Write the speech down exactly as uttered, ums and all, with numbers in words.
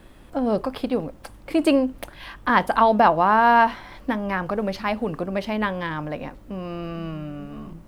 เออก็คิดอยู่จริงๆอาจจะเอาแบบว่านางงามก็ดูไม่ใช่หุ่นก็ดูไม่ใช่นางงามอะไรเงี้ยอืม